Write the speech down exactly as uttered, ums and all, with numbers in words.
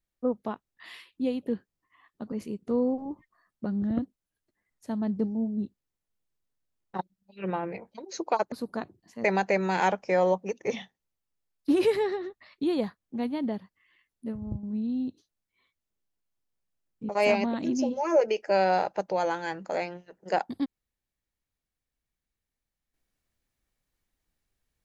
lupa. Ya itu, Aquarius itu banget sama The Mummy. Oh, Mami. Kamu suka Aku suka set. tema-tema arkeolog gitu ya? Iya ya, nggak nyadar. The Mummy Kalau yang itu sama kan ini. semua lebih ke petualangan. Kalau yang nggak Mm-mm.